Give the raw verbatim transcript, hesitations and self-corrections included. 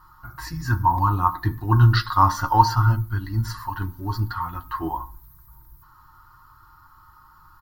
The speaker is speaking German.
Als diese Mauer lag die Brunnenstraße außerhalb Berlins vor dem Rosenthaler Tor.